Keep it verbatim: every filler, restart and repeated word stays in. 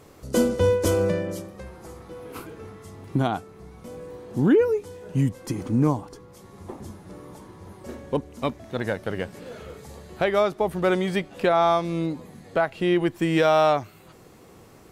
Nah. Really? You did not. Oh, oh, gotta go, gotta go. Hey guys, Bob from Better Music. Um, back here with the uh,